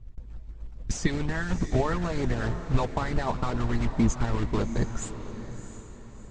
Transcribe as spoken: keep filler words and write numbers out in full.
Sooner or later, they'll find out how to read these hieroglyphics.